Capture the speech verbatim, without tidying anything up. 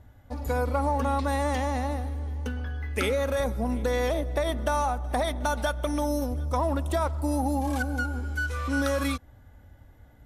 कर रहा मैं तेरे हुंदे टेढ़ा टेढ़ा जट नूं कौन चाकू मेरी